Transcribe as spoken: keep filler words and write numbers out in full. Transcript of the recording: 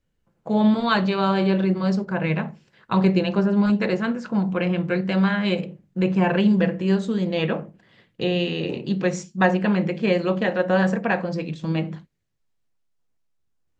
cómo ha llevado ella el ritmo de su carrera, aunque tiene cosas muy interesantes, como por ejemplo el tema de, de que ha reinvertido su dinero eh, y pues básicamente qué es lo que ha tratado de hacer para conseguir su meta.